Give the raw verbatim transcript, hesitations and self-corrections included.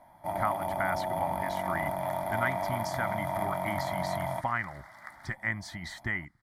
college basketball history, the nineteen seventy-four A C C final to N C State.